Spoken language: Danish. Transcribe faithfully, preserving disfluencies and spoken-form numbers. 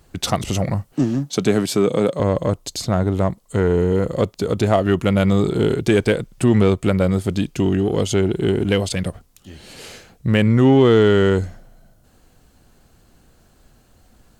transpersoner. Mm-hmm. Så det har vi siddet og, og, og snakket lidt om. Øh, og, det, og det har vi jo blandt andet, øh, det er der, du er med blandt andet, fordi du jo også øh, laver stand-up. Yeah. Men nu... Øh,